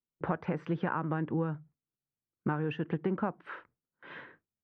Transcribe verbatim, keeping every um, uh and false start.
Potthässliche Armbanduhr. Mario schüttelt den Kopf.